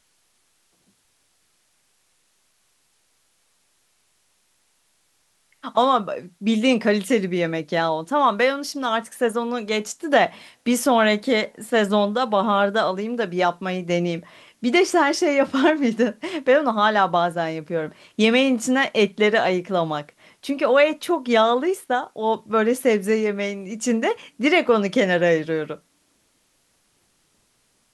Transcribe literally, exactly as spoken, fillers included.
Ama b bildiğin kaliteli bir yemek ya o. Tamam, ben onu şimdi artık sezonu geçti de bir sonraki sezonda baharda alayım da bir yapmayı deneyeyim. Bir de sen şey yapar mıydın? Ben onu hala bazen yapıyorum. Yemeğin içine etleri ayıklamak. Çünkü o et çok yağlıysa o böyle sebze yemeğin içinde direkt onu kenara ayırıyorum.